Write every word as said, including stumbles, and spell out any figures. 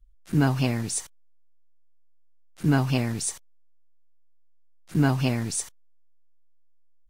Mohairs. Mohairs. Mohairs.